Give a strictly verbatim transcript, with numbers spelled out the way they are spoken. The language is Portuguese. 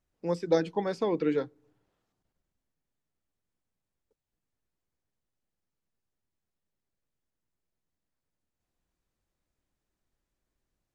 uma cidade e começa outra já.